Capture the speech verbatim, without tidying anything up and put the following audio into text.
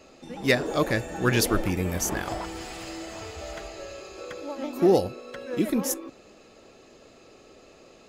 Yeah, okay. We're just repeating this now. Cool. You can...